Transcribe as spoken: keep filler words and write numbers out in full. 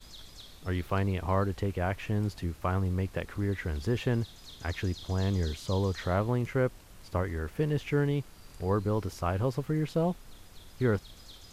Are you finding it hard to take actions to finally make that career transition, actually plan your solo traveling trip, start your fitness journey, or build a side hustle for yourself? Here are